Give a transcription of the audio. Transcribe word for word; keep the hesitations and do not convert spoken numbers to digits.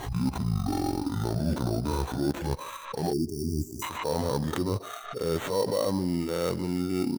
اللي ممكن اواجهها في الوصلة انا قريت عنها قبل كده، سواء بقى من من